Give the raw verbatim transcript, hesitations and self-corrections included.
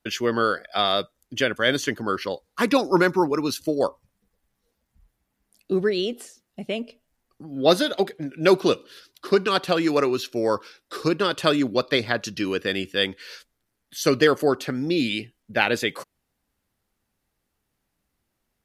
Schwimmer, uh, Jennifer Aniston commercial. I don't remember what it was for. Uber Eats, I think. Was it? Okay, no clue. Could not tell you what it was for. Could not tell you what they had to do with anything. So therefore, to me, that is a